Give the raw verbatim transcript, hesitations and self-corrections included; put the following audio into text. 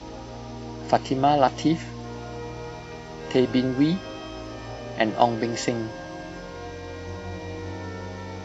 Fatimah Lateef, Tay Bin Wee, and Ong Beng Seng.